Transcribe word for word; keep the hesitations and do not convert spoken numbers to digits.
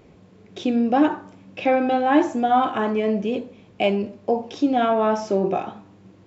Kimbap Caramelized Maui Onion Dip and Okinawa Soba